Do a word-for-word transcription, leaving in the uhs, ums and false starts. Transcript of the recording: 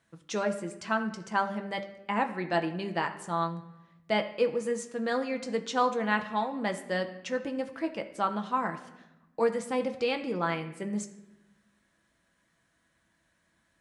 of Joyce's tongue to tell him that everybody knew that song, that it was as familiar to the children at home as the chirping of crickets on the hearth or the sight of dandelions in this